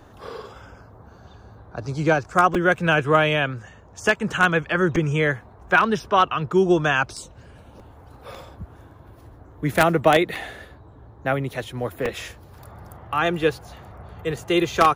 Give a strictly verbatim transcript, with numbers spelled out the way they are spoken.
I think you guys probably recognize where I am. Second time I've ever been here. Found this spot on Google Maps. We found a bite. Now we need to catch some more fish. I am just in a state of shock.